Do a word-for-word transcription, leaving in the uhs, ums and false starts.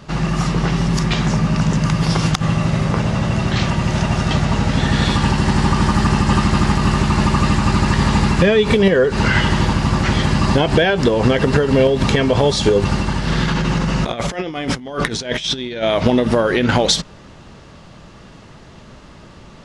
Yeah, you can hear it. Not bad though, not compared to my old Campbell Hausfeld. A friend of mine from work is actually uh, one of our in-house